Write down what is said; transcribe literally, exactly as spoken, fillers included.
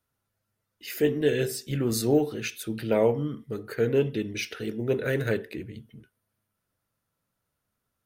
Ich finde es illusorisch zu glauben, man könne den Bestrebungen Einhalt gebieten.